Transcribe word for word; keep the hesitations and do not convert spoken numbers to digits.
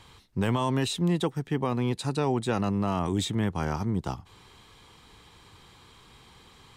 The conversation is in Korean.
내 마음에 심리적 회피 반응이 찾아오지 않았나 의심해 봐야 합니다.